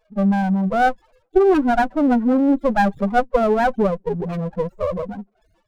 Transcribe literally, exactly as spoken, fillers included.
به معنادار این مهارت مهمی که بچه ها باید یاد بگیرن و توسعه بدن.